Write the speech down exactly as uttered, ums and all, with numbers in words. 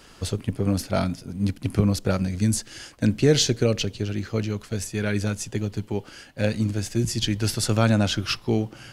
osób niepełnosprawnych, więc ten pierwszy kroczek, jeżeli chodzi o kwestię realizacji tego typu inwestycji, czyli dostosowania naszych szkół